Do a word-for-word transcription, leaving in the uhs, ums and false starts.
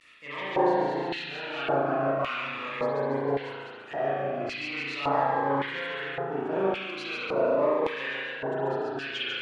In all